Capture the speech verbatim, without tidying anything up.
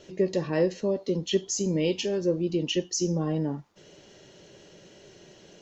entwickelte Halford den Gypsy Major sowie den Gypsy Minor.